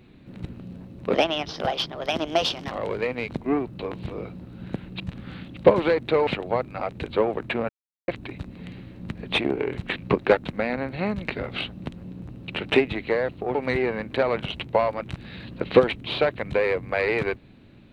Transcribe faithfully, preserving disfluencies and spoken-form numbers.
with any installation or with any mission or with any group of, uh, suppose they told us or whatnot that's over two hundred fifty, that you uh, got the man in handcuffs. Strategic Air Force told me in the Intelligence Department the first, second day of May that